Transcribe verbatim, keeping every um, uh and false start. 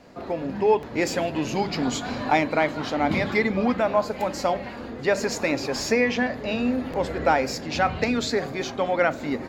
Como um todo, esse é um dos últimos a entrar em funcionamento e ele muda a nossa condição de assistência, seja em hospitais que já têm o serviço de tomografia